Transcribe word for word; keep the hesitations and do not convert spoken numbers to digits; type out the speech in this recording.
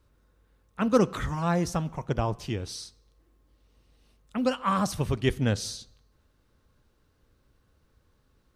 I'm going to cry some crocodile tears. I'm going to ask for forgiveness.